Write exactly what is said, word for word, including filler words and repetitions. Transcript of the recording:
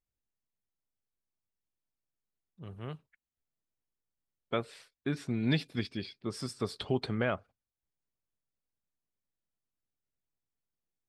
Mhm. Das ist nicht wichtig. Das ist das Tote Meer.